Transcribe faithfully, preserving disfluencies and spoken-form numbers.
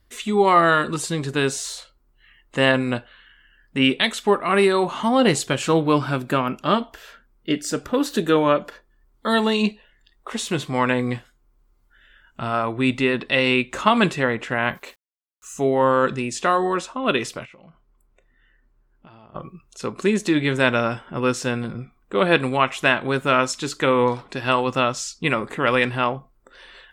If you are listening to this, then the Export Audio Holiday Special will have gone up. It's supposed to go up early Christmas morning. Uh, we did a commentary track for the Star Wars Holiday Special. Um, so please do give that a, a listen and go ahead and watch that with us. Just go to hell with us. You know, Corellian hell.